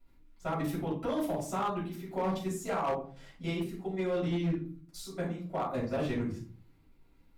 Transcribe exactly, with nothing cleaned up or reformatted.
Sabe? Ficou tão forçado que ficou artificial. E aí ficou meio ali super bem quadro. É, exagero isso.